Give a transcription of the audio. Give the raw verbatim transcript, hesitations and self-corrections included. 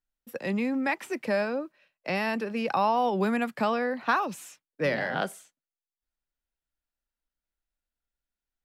New Mexico and the all women of color house there. Yes.